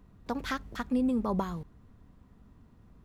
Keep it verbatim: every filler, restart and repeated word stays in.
ต้องพักพักนิดนึงเบาๆ